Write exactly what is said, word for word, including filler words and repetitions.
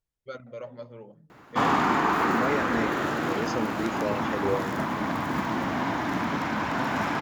ب- بروح مطروح. ايه؟ المية هناك كويسة نظيفة حلوة.